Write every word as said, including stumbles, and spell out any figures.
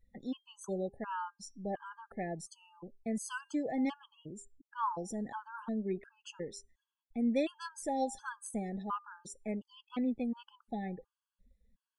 eat these little crabs, but other crabs do, and so do anemones, gulls, and other hungry creatures. And they themselves hunt sandhoppers and eat anything they can find.